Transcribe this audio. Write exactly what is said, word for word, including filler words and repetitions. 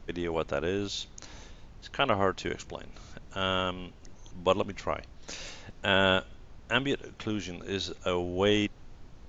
idea what that is. It's kind of hard to explain, um, but let me try. Uh, ambient occlusion is a way